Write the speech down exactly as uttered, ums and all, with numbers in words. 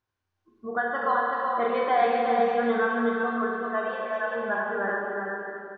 Bukatzeko, errieta egiten zion emakumezko politikari ezagun gazte bati.